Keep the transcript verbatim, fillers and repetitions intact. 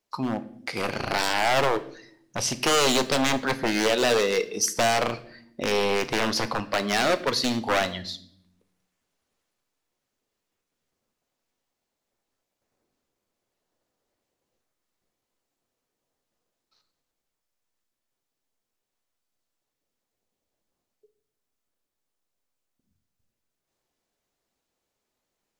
como que raro. Así que yo también preferiría la de estar, eh, digamos, acompañado por cinco años.